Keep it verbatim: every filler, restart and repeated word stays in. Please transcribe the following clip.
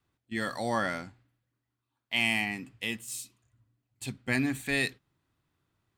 your aura, and it's to benefit